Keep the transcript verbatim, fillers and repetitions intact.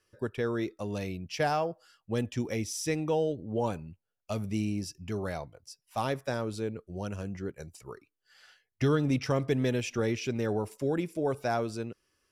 Secretary Elaine Chao went to a single one of these derailments, five thousand one hundred three. During the Trump administration, there were forty-four thousand